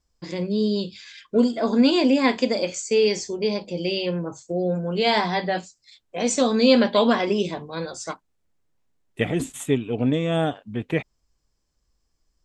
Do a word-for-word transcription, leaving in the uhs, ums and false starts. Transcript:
أغانيه. والأغنية ليها كده إحساس وليها كلام مفهوم وليها هدف. تحس أغنية متعوب عليها بمعنى أصح. تحس الأغنية بتحكي